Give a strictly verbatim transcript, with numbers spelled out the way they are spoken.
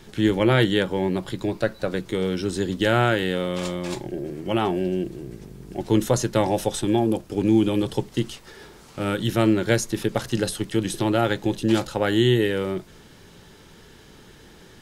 Puis voilà, hier on a pris contact avec euh, José Riga et euh, on, voilà, on, encore une fois c'est un renforcement. Donc pour nous, dans notre optique, euh, Ivan reste et fait partie de la structure du Standard et continue à travailler. Et, euh,